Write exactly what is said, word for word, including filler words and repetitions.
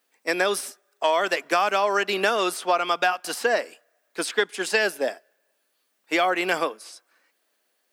And those are that God already knows what I'm about to say, because Scripture says that. He already knows.